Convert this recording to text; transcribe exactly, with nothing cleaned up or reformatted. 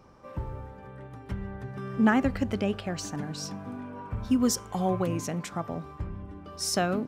Neither could the daycare centers. He was always in trouble. So